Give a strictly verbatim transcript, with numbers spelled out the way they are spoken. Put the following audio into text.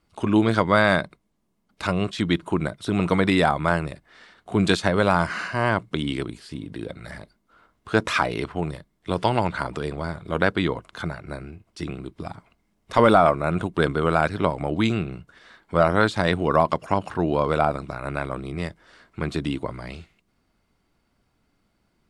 คุณรู้ไหมครับว่าทั้งชีวิตคุณอะซึ่งมันก็ไม่ได้ยาวมากเนี่ยคุณจะใช้เวลาห้าปีกับอีกสี่เดือนนะฮะเพื่อไถพวกเนี้ยเราต้องลองถามตัวเองว่าเราได้ประโยชน์ขนาดนั้นจริงหรือเปล่าถ้าเวลาเหล่านั้นถูกเปลี่ยนเป็นเวลาที่หลอกมาวิ่งเวลาที่เราใช้หัวเราะกับครอบครัวเวลาต่างๆนานาเหล่านี้เนี่ยมันจะดีกว่าไหม